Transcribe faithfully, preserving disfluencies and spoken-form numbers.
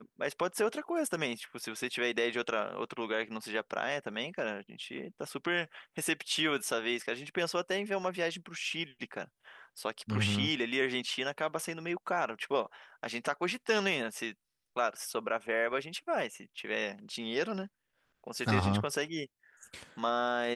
Mas pode ser outra coisa também. Tipo, se você tiver ideia de outra, outro lugar que não seja praia também, cara, a gente tá super receptivo dessa vez, cara. A gente pensou até em ver uma viagem pro Chile, cara. Só que pro Uhum. Chile, ali, Argentina, acaba sendo meio caro. Tipo, ó, a gente tá cogitando ainda. Se, claro, se sobrar verba, a gente vai. Se tiver dinheiro, né? Com certeza a gente Aham. consegue ir.